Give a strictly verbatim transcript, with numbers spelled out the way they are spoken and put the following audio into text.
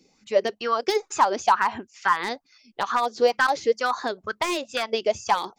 觉得比我更小的小孩很烦，然后所以当时就很不待见那个小